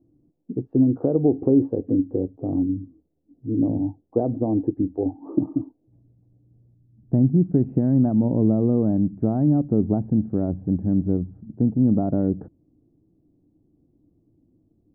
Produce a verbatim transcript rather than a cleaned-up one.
it's an incredible place, I think, that, um, you know, grabs on to people. Thank you for sharing that mo'olelo and drawing out those lessons for us in terms of thinking about our